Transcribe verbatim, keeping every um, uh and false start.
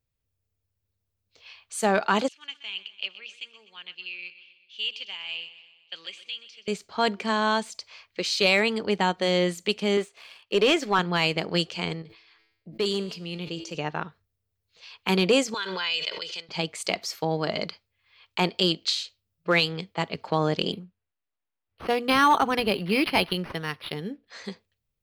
So I just want to thank every single one of you here today for listening to this podcast, for sharing it with others, because it is one way that we can be in community together. And it is one way that we can take steps forward and each bring that equality. So now I want to get you taking some action